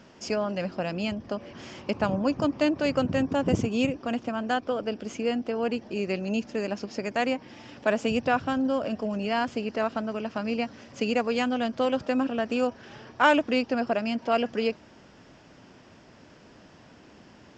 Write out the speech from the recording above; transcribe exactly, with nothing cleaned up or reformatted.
de mejoramiento. Estamos muy contentos y contentas de seguir con este mandato del presidente Boric y del ministro y de la subsecretaria para seguir trabajando en comunidad, seguir trabajando con la familia, seguir apoyándolo en todos los temas relativos a los proyectos de mejoramiento, a los proyectos